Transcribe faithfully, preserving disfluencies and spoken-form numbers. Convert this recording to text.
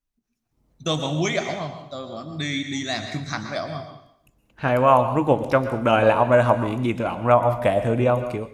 Tôi vẫn quý ổng không? Tôi vẫn đi đi làm trung thành với ổng không? Hay quá ông, rốt cuộc trong cuộc đời là ông đã học được gì từ ổng đâu, ông kể thử đi ông, kiểu